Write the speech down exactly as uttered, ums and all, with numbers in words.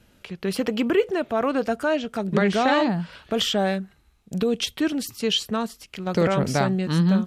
То есть это гибридная порода, такая же, как бенгал. Большая? Большая. До четырнадцати-шестнадцати килограмм самец. Угу. Да.